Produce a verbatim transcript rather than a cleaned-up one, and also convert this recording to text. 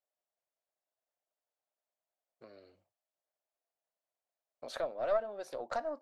うん。しかも我々も別にお金を